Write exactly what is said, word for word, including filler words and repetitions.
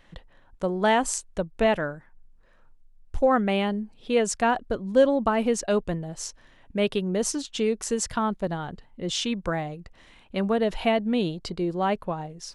The less, the better. Poor man, he has got but little by his openness, making Missus Jewkes his confidant, as she bragged, and would have had me to do likewise.